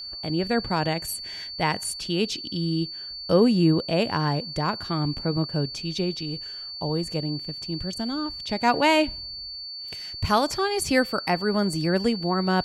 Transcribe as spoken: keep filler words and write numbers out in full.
any of their products. That's T H E O U A I dot com, promo code T J G, always getting fifteen percent off. Check out OUAI. Peloton is here for everyone's yearly warm-up